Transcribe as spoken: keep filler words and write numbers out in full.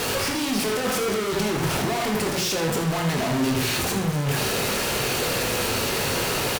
Please, without further ado, welcome to the show, the one and only